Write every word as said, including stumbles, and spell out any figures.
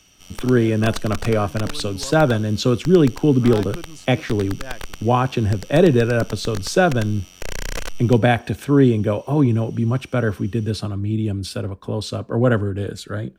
three, and that's going to pay off in episode seven. And so it's really cool to be able to actually watch and have edited at episode seven and go back to three and go, oh, you know, it'd be much better if we did this on a medium instead of a close-up or whatever it is, right?